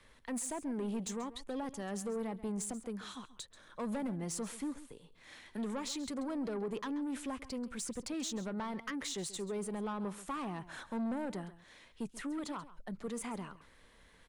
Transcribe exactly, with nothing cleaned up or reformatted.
And suddenly he dropped the letter as though it had been something hot, or venomous, or filthy, and rushing to the window with the unreflecting precipitation of a man anxious to raise an alarm of fire or murder, he threw it up and put his head out.